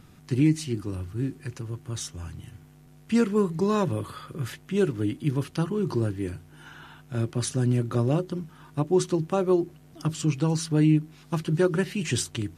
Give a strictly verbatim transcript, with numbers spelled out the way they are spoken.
третьей главы этого послания. В первых главах, в первой и во второй главе послания к Галатам апостол Павел обсуждал свои автобиографические